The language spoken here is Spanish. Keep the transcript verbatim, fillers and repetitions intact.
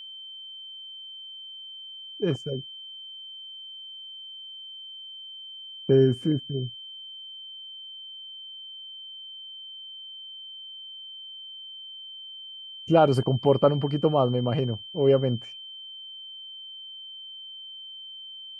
Exacto. Sí, sí, sí. Claro, se comportan un poquito más, me imagino, obviamente.